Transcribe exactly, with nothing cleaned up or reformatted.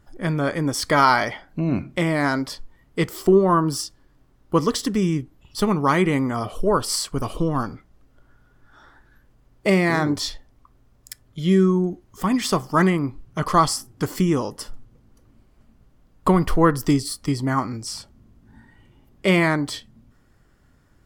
in the in the sky, mm. and it forms what looks to be someone riding a horse with a horn. And mm. you find yourself running across the field, going towards these these mountains, and